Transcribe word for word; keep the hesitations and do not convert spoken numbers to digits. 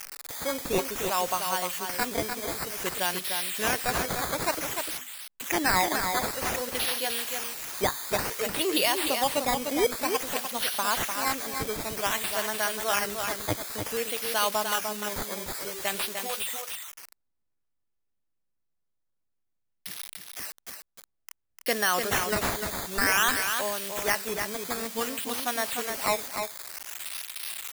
den Fokus sauber halten, Katzen füttern. Ne? Das, das hat ich Genau, genau. Das ist so ein bisschen, ja, ja. Dann ging die erste Woche dann gut, da hatte ich auch noch Spaß dran und wie du schon sagst, wenn man dann so einen Käfig sauber machen muss und den ganzen ganzen Genau, das genau, lässt nach und ja gut, mit einem Hund muss man natürlich auch, auch